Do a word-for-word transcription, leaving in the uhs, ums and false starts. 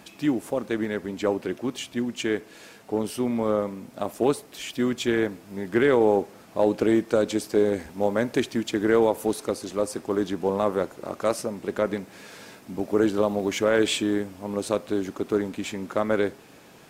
Știu foarte bine prin ce au trecut, știu ce consum a fost, știu ce greu au trăit aceste momente, știu ce greu a fost ca să-și lase colegii bolnavi acasă. Am plecat din București de la Mogoșoaia și am lăsat jucătorii închiși în camere.